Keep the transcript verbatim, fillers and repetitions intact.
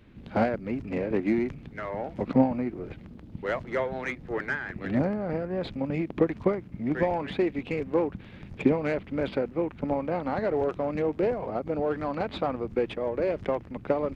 I haven't eaten yet. Have you eaten? No. Well, come on and eat with us. Well, y'all won't eat before nine, will you? Yeah, hell yes, I'm going to eat pretty quick. You pretty go on and see if you can't vote. If you don't have to miss that vote, come on down. I got to work on your bill. I've been working on that son of a bitch all day. I've talked to McCullough.